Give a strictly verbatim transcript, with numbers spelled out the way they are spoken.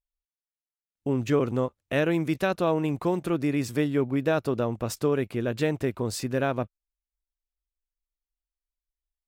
Un giorno, ero invitato a un incontro di risveglio guidato da un pastore che la gente considerava